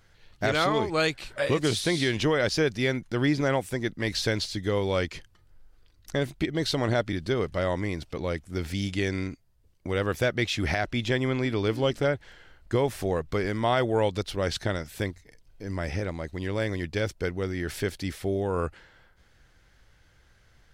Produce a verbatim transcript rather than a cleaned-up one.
You Absolutely. know, like look, there's things you enjoy. I said at the end, the reason I don't think it makes sense to go like, and if it makes someone happy to do it, by all means, but like the vegan, whatever, if that makes you happy genuinely to live like that, go for it. But in my world, that's what I kind of think in my head. I'm like, when you're laying on your deathbed, whether you're fifty-four or